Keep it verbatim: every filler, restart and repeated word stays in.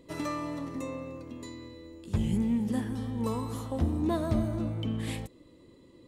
原諒我好嗎？